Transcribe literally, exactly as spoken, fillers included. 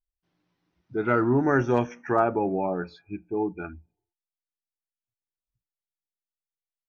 There are rumors of tribal wars, he told them.